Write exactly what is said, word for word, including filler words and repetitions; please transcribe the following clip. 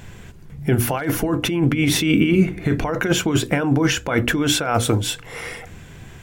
In five fourteen B C E, Hipparchus was ambushed by two assassins.